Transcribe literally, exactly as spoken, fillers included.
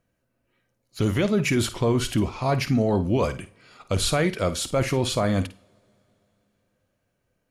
The village is close to Hodgemore Wood, a site of special scientific